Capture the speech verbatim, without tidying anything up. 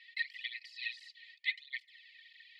influences, people with